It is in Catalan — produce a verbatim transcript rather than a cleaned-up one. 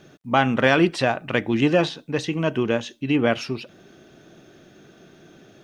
Van realitzar recollides de signatures i diversos actes.